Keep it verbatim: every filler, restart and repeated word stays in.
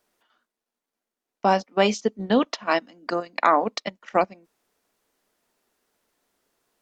but wasted no time in going out and crossing